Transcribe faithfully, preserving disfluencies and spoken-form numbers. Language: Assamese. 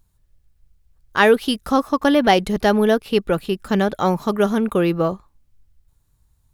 আৰু শিক্ষকসকলে বাধ্যতামূলক সেই প্ৰশিক্ষণত অংশগ্ৰহণ কৰিব